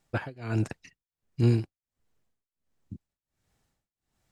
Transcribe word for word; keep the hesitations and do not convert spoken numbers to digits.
بحاجة عندك. مم.